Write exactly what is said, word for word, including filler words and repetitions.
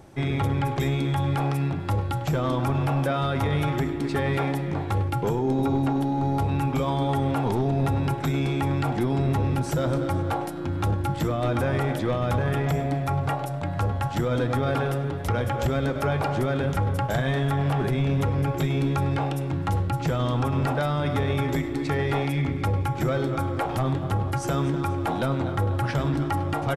क्लीं क्लीं चामुण्डायै विच्चे ॐ ग्लौं ॐ क्लीं जूं सः ज्वालय ज्वालय ज्वल ज्वल प्रज्वल प्रज्वल ऐं ह्रीं क्लीं चामुण्डायै विच्चे ज्वल हं सं लं क्षं